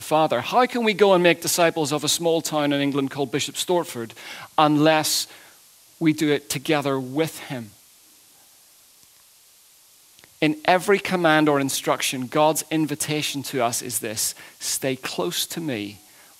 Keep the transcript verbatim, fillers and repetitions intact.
Father. How can we go and make disciples of a small town in England called Bishop Stortford unless we do it together with him? In every command or instruction, God's invitation to us is this: stay close to me